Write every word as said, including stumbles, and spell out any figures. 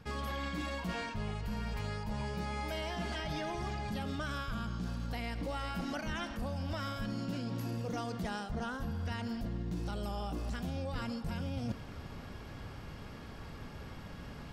แม้อายุจะมากแต่ความรักของมันเราจะรักกันตลอดทั้งวันทั้ง